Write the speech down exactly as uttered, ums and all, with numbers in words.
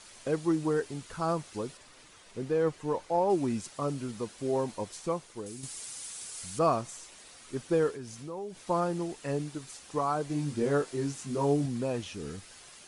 everywhere in conflict, and therefore always under the form of suffering. Thus, if there is no final end of striving, there is no measure